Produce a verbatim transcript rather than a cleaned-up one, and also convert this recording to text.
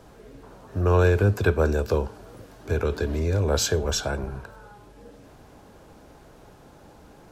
No era treballador, però tenia la seua sang.